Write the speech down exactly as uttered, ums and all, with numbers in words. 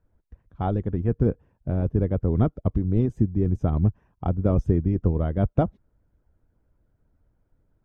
කාලයකට ඉහත තිරගත වුණත් අපි මේ සිද්ධිය නිසාම අද දවසේදී තෝරාගත්තා.